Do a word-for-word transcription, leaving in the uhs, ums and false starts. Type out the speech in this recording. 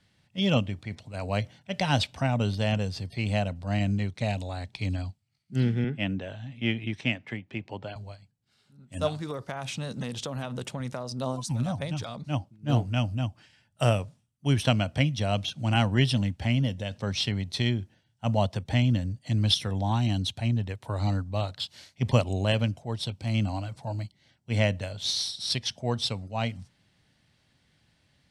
And you don't do people that way. That guy's proud as that as if he had a brand new Cadillac, you know. Mm-hmm. And uh, you, you can't treat people that way. Some know? people are passionate and they just don't have the twenty thousand dollars to no, a paint no, job. No, no, no, no. Uh, we was talking about paint jobs. When I originally painted that first Chevy two, I bought the paint and, and Mister Lyons painted it for a hundred bucks. He put eleven quarts of paint on it for me. We had uh, six quarts of white